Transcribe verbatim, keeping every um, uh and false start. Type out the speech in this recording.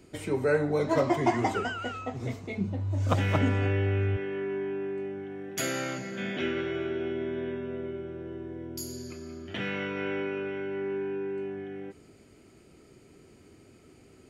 You're very welcome to use it.